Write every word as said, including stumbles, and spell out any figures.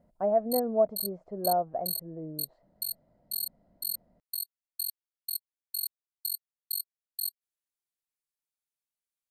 I have known what it is to love and to lose.